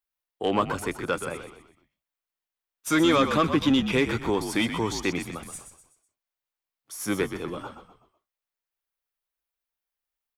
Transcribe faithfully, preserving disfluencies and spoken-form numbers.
お任せください。次は完璧に計画を遂行してみせます。すべては